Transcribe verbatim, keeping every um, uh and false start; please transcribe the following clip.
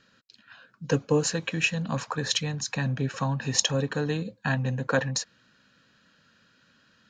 The persecution of Christians can be found historically and in the current century.